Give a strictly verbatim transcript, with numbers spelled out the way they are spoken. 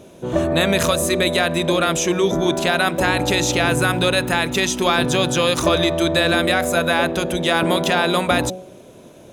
نمیخواستی بگردی دورم شلوغ بود، کردم ترکش که ازم داره ترکش. تو هر جا جای خالی تو دلم یخ زده، حتی تو گرما که الان بچه